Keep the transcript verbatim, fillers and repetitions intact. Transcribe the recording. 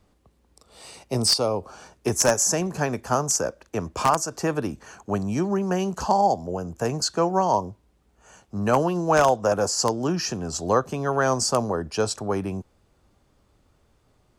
And so it's that same kind of concept in positivity. When you remain calm when things go wrong, knowing well that a solution is lurking around somewhere just waiting.